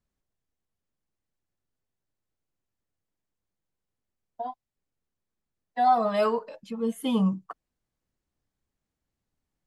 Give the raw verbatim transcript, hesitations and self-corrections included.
Não, eu, tipo assim,